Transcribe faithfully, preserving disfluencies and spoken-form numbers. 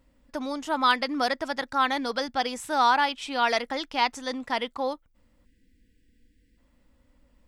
மூன்றாம் ஆண்டின் மருத்துவத்திற்கான நொபல் பரிசு ஆராய்ச்சியாளர்கள் கேட்டலின் கரிக்கோ